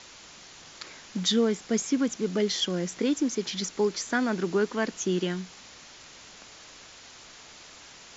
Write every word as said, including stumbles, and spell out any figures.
Джой, спасибо тебе большое. Встретимся через полчаса на другой квартире.